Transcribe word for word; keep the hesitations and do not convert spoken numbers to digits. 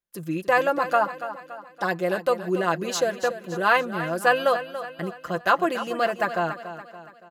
वीट आयलो म्हाका. तागेलो तो गुलाबी शर्ट पुराय म्हेळो जाल्लो आनी खतां पडिल्लीं मरे ताका.